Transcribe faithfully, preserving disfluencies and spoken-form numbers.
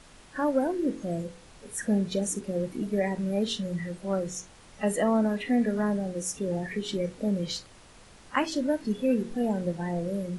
"How well you play!" exclaimed Jessica with eager admiration in her voice, as Eleanor turned around on the stool after she had finished. "I should love to hear you play on the violin."